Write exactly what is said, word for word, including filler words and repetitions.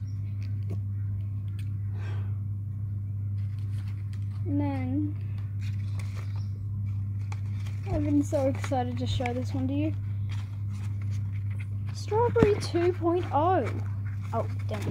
then I've been so excited to show this one to you. Strawberry two point oh. Oh, damn.